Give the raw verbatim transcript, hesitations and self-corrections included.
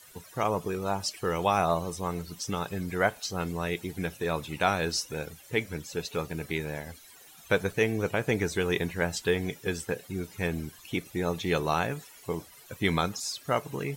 will probably last for a while, as long as it's not in direct sunlight. Even if the algae dies, the pigments are still going to be there. But the thing that I think is really interesting is that you can keep the algae alive for a few months, probably,